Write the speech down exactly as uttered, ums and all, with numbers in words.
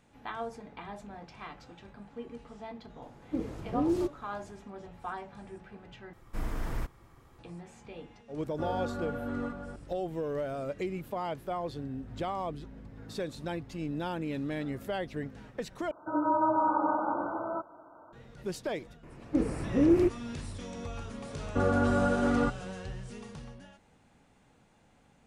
thousand asthma attacks, which are completely preventable. It also causes more than five hundred premature in this state. With a loss of over uh, eighty-five thousand jobs since nineteen ninety in manufacturing, it's critical. The state.